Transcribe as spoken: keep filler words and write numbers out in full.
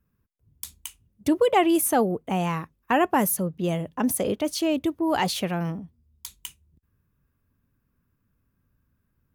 Dubu ɗari sau ɗaya a raba sau biyar, amsa ita ce dubu ashirin.